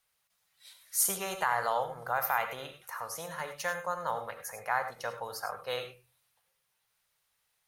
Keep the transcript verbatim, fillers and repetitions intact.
司機大佬唔該快啲，頭先喺將軍澳明誠街跌咗部手機